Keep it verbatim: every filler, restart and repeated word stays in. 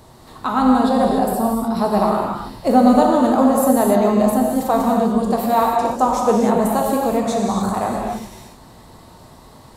عن ما جرى بالأسهم هذا العام. إذا نظرنا من أول السنة لليوم ال إس أند بي خمسمية مرتفع ثلاثة عشر بالمئة، بس صار في كوركشن مؤخرا.